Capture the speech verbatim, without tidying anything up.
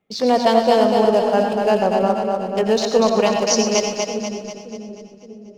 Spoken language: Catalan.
És una tanca de mur de fàbrica de bloc de dos coma quaranta-cinc metres.